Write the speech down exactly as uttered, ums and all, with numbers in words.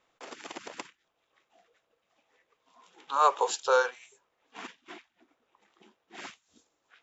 а повтори